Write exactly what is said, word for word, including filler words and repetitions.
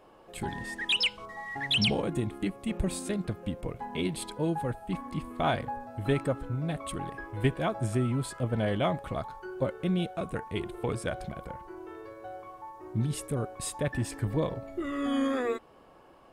to list. More than fifty percent of people aged over fifty-five wake up naturally without the use of an alarm clock or any other aid for that matter. Mister Status Quo.